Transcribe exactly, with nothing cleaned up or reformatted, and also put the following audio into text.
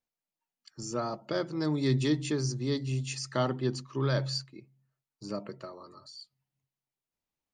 "Zapewne jedziecie zwiedzić skarbiec królewski?" zapytała nas.